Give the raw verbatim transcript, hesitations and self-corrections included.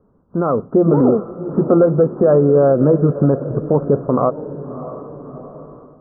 Nou, Kimberly, superleuk dat jij uh, meedoet met de podcast van Art.